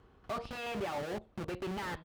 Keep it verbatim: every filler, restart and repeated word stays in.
โอเคเดี๋ยวหนูไปปริ้นงาน